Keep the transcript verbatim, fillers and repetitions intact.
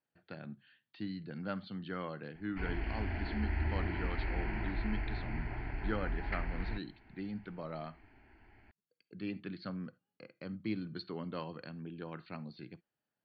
den tiden, vem som gör det, hur det är, alltid så mycket vad det görs om. Det är så mycket som gör det framgångsrikt. Det är inte bara, det är inte liksom en bild bestående av en miljard framgångsrika